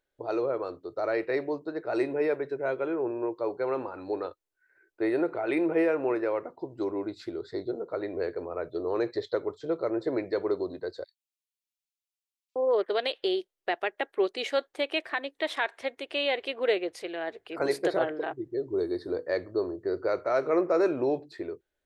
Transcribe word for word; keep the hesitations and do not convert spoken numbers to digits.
ভালোভাবে মানতো, তারা এটাই বলতো যে কালীন ভাইয়া বেঁচে থাকাকালীন অন্য কাউকে আমরা মানবো না। তো এই জন্য কালীন ভাইয়ার মরে যাওয়াটা খুব জরুরি ছিল, সেই জন্য কালীন ভাইয়াকে মারার জন্য অনেক চেষ্টা করছিল, কারণ সে মির্জাপুরে গদিটা চায়। ও, তো মানে এই ব্যাপারটা প্রতিশোধ থেকে খানিকটা স্বার্থের দিকেই আর কি ঘুরে গেছিল আর কি, খানিকটা বুঝতে স্বার্থের পারলাম। দিকে ঘুরে গেছিল একদমই, কা- তার কারণ তাদের লোভ ছিল।